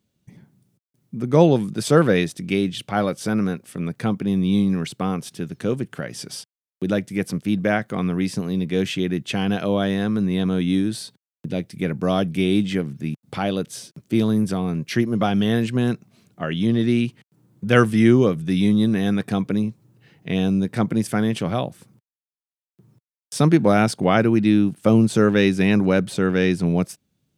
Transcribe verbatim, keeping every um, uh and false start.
The goal of the survey is to gauge pilot sentiment from the company and the union response to the COVID crisis. We'd like to get some feedback on the recently negotiated China O I M and the M O Us. We'd like to get a broad gauge of the pilots' feelings on treatment by management, our unity, their view of the union and the company, and the company's financial health. Some people ask, why do we do phone surveys and web surveys, and what's